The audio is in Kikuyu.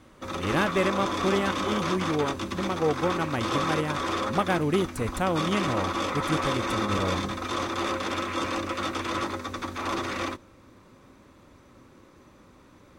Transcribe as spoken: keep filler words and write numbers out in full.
Nĩratherema kũrĩa ĩihũirwo nĩ magongona maingĩ marĩa magarũrĩte taũni ĩno gũtuĩka gĩtumĩro.